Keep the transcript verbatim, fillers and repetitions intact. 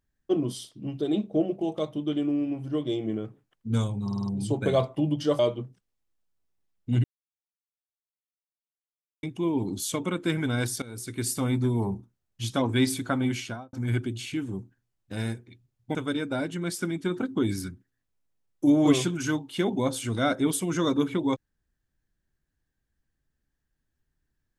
anos, não tem nem como colocar tudo ali no, no videogame, né? Não, não, Se não for tem. pegar tudo que já foi dado. Exemplo, só para terminar essa, essa questão aí do, de talvez ficar meio chato, meio repetitivo, é muita variedade, mas também tem outra coisa. O Ah, estilo de jogo que eu gosto de jogar, eu sou um jogador que eu gosto